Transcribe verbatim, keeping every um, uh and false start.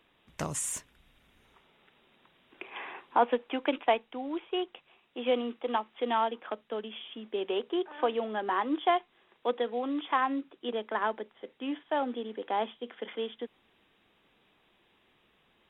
das? Also die Jugend zweitausend ist eine internationale katholische Bewegung von jungen Menschen, die den Wunsch haben, ihren Glauben zu vertiefen und ihre Begeisterung für Christus